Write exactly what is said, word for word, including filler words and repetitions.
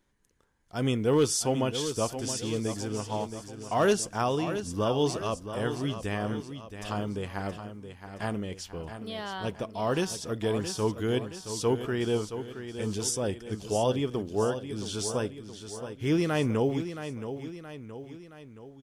I mean, there was so I mean, much was stuff so to much see in the exhibit hall. Artist Alley Artist levels up levels every up damn every time they have Anime Expo. Yeah. Like, the yeah. artists like, are getting artists so good, are so, so, creative, so creative, and just, like, the quality of the work is just, like, Haley and I know we...